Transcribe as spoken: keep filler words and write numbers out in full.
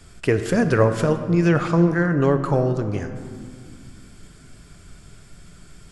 Gilfedro felt neither hunger nor cold again.